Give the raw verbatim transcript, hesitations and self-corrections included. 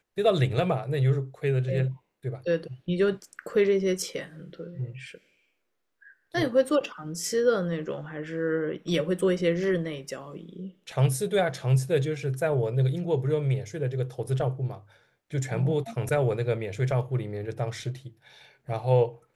跌到零了嘛，那你就是亏的这些，对对吧？对对，你就亏这些钱，对，嗯，是。那你就会做长期的那种，还是也会做一些日内交易？长期对啊，长期的就是在我那个英国不是有免税的这个投资账户嘛，就全部哦，躺在我那个免税账户里面，就当实体。然后